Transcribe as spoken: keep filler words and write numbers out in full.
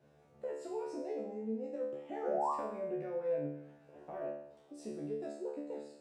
That's awesome. They don't even need their parents telling them to go in. All right, let's see if we get this. Look at this.